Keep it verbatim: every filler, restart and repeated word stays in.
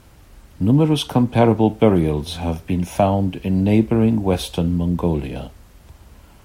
Numerous comparable burials have been found in neighboring Western Mongolia.